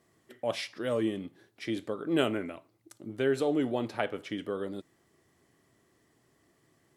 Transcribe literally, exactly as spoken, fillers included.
Australian cheeseburger. No, no, no. There's only one type of cheeseburger in this.